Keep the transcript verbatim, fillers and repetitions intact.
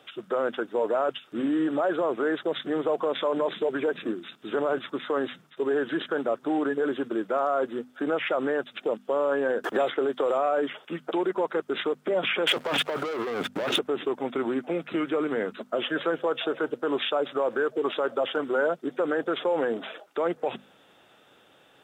estudantes, advogados, e mais uma vez conseguimos alcançar os nossos objetivos. Fizemos as discussões sobre registro de candidatura, inelegibilidade, financiamento de campanha, gastos eleitorais, e toda e qualquer pessoa tem acesso a participar do evento. Basta a pessoa contribuir com um quilo de alimento. As inscrições podem ser feitas pelo site da O A B, pelo site da Assembleia e também pessoalmente. Então é importante